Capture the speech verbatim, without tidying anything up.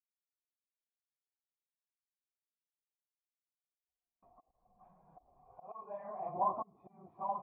Hello there, and welcome to Sean